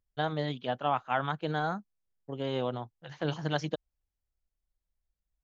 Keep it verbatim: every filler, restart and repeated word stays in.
me dediqué a trabajar más que nada, porque bueno, la, la situación